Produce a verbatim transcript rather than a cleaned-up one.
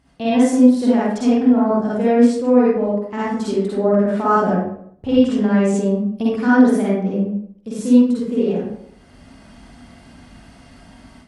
Anna seems to have taken on a very storybook attitude toward her father, patronizing and condescending, it seemed to Thea.